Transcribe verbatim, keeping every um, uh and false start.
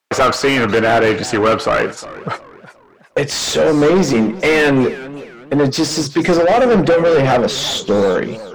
I've seen have been ad agency websites. It's so amazing, and and it just is because a lot of them don't really have a story.